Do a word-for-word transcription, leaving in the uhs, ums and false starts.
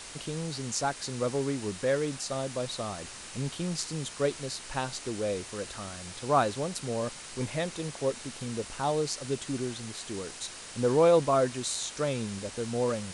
Kings in Saxon revelry were buried side by side, and Kingston's greatness passed away for a time, to rise once more when Hampton Court became the palace of the Tudors and the Stuarts, and the royal barges strained at their moorings